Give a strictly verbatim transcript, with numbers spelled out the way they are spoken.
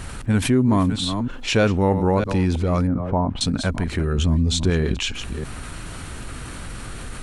In a few months, Shadwell brought these valiant fops and epicures on the stage.